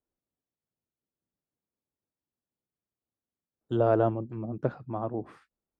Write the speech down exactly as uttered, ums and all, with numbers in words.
لا لا، من- منتخب معروف.